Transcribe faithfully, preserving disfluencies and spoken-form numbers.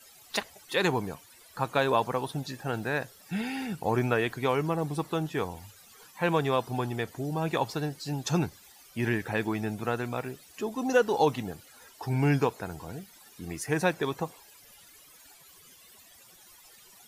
쫙 째려보며 가까이 와보라고 손짓하는데 어린 나이에 그게 얼마나 무섭던지요. 할머니와 부모님의 보호막이 없어진 저는 이를 갈고 있는 누나들 말을 조금이라도 어기면 국물도 없다는 걸 이미 세 살 때부터